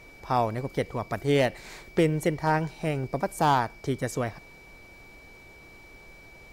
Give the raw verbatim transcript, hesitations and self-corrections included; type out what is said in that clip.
เผ่าในขอบเขตทั่วประเทศเป็นเส้นทางแห่งประวัติศาสตร์ที่จะสวย